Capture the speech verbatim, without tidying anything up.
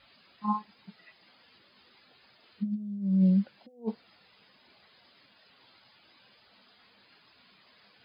あ、うーん、こう